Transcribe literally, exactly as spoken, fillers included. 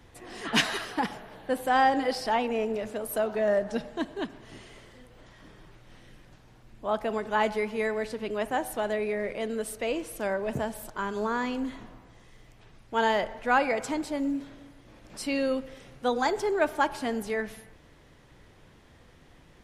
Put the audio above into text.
The sun is shining. It feels so good. Welcome. We're glad you're here worshiping with us, whether you're in the space or with us online. Want to draw your attention to the Lenten reflections you're